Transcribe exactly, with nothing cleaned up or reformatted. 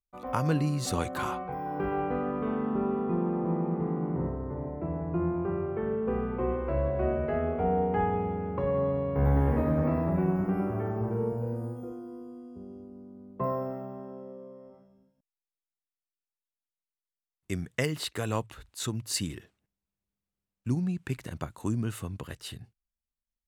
Amelie Seuker. Im Elchgalopp zum Ziel. Lumi pickt ein paar Krümel vom Brettchen.